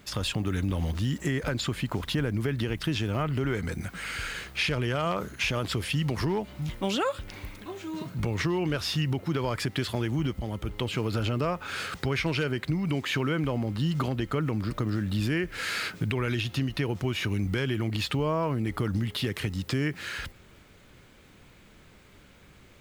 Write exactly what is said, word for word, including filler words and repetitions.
de l'E M Normandie, et Anne-Sophie Courtier, la nouvelle directrice générale de l'E M N. Chère Léa, chère Anne-Sophie, bonjour. Bonjour. Bonjour. Bonjour, merci beaucoup d'avoir accepté ce rendez-vous, de prendre un peu de temps sur vos agendas pour échanger avec nous donc sur l'E M Normandie, grande école, donc, comme je le disais, dont la légitimité repose sur une belle et longue histoire, une école multi-accréditée,